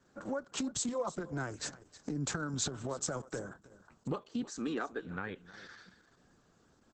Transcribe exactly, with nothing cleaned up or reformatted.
What keeps you up at night in terms of what's out there? What keeps me up at night?